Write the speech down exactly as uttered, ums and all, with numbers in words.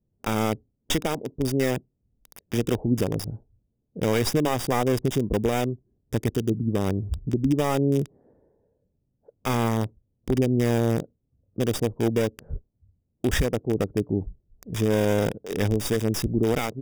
a čekám od Plzně, že trochu víc zaleze. Jo, jestli má Slavia s něčím problém, tak je to dobývání. Dobývání a podle mě Miroslav Koubek už je takovou taktiku, že jeho svěřenci budou rádi